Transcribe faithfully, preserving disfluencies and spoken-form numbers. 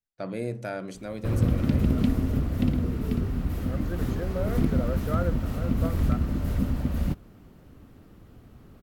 طب ايه انت مش ناوي تنزل ولا ايه؟ انزل الجيم، انزل يا باشا بعد الامتحان بقى.